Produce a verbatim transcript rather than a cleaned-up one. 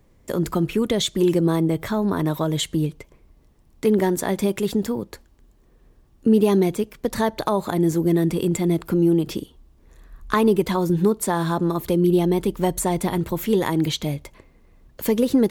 und Computerspielgemeinde kaum eine Rolle spielt. Den ganz alltäglichen Tod. Mediamatic betreibt auch eine sogenannte Internet-Community. Einige tausend Nutzer haben auf der Mediamatic-Webseite ein Profil eingestellt. Verglichen mit